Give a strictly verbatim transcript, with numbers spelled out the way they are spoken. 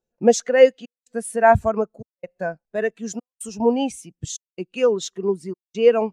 Mas creio que esta será a forma correta para que os nossos munícipes, aqueles que nos elegeram,